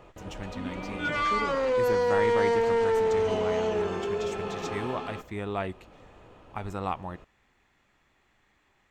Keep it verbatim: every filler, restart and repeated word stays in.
in twenty nineteen is a very, very different person to who I am now in twenty twenty-two. I feel like I was a lot more